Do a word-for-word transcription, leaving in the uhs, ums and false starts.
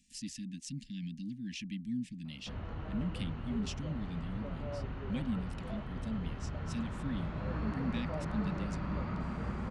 He said that sometime a deliverer should be born for the nation, a new king even stronger than the old ones, mighty enough to conquer its enemies, set it free, and bring back the splendid days of old.